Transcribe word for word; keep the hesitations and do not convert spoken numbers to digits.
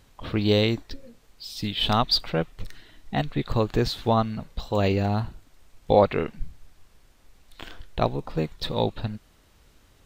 create C sharp script, and we call this one player border. Double click to open